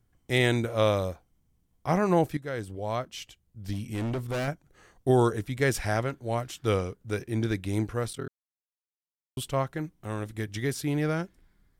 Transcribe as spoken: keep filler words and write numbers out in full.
And uh, I don't know if you guys watched the end of that, or if you guys haven't watched the, the end of the game presser was talking. I don't know if you guys, did you guys see any of that?